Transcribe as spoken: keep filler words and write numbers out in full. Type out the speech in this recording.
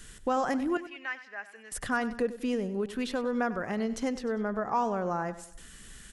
Well, and who hath united us in this kind good feeling, which we shall remember and intend to remember all our lives?